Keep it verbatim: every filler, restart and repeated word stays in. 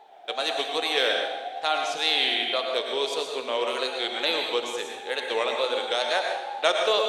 மதிப்புக்குரிய தான் ஸ்ரீ டாக்டர் கோசகுன் அவர்களுக்கு நினைவு பரிசு எடுத்து வழங்குவதற்காக டாக்டர்